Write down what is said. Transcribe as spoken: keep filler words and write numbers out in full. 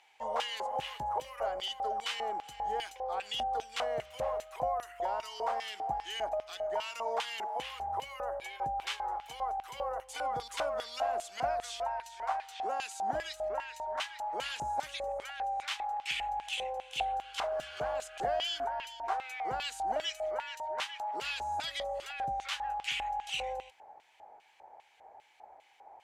I need the win, yeah, I need the win. Fourth quarter, gotta win, yeah, I gotta win. Fourth quarter, fourth quarter, to the to the last match, last minute, last second, last game, last minute, last second.